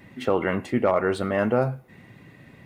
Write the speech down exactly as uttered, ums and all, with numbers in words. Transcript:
Children, two daughters, Amanda